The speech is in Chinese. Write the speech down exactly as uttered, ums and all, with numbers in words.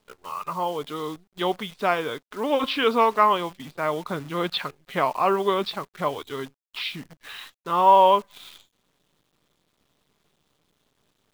的嘛，然后我就有比赛的，如果去的时候刚好有比赛，我可能就会抢票啊，如果有抢票我就会去，然后